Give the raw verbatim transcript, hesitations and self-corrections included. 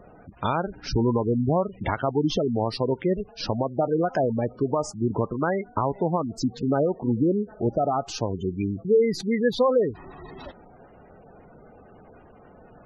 আর ষোলো নভেম্বর ঢাকা বরিশাল মহাসড়কের সমাদদার এলাকায় মাইক্রোবাস দুর্ঘটনায় আহত হন চিত্রনায়ক রুবেল ও তার আট সহযোগী। স্পিডে চলে